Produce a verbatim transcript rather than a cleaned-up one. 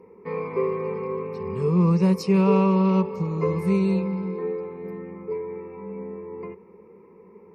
to know that you're approving